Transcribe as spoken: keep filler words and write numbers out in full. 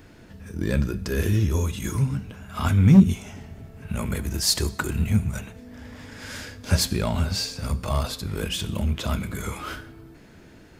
At the end of the day, you're you and I'm me. No, maybe there's still good in you, but let's be honest, our past diverged a long time ago.